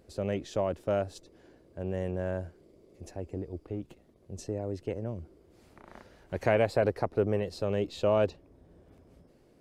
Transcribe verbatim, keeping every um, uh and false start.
It's on each side first, and then uh, you can take a little peek and see how he's getting on. Okay, that's had a couple of minutes on each side.